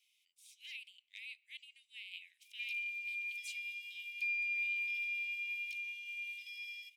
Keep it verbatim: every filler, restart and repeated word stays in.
sliding, right? Running away or fighting. And it's your lower brain.